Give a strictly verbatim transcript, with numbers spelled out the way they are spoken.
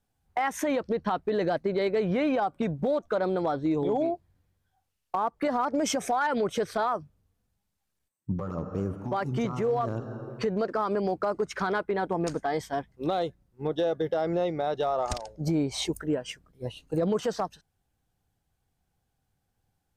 ऐसे ही अपनी थापी लगाती जाएगा, यही आपकी बहुत करम नवाजी होगी। आपके हाथ में शफा है मुर्शिद साहब। बड़ा बाकी जो आप खिदमत का हमें मौका, कुछ खाना पीना तो हमें बताएं सर। नहीं मुझे अभी टाइम नहीं, मैं जा रहा हूँ। जी शुक्रिया शुक्रिया शुक्रिया मुर्शिद साहब।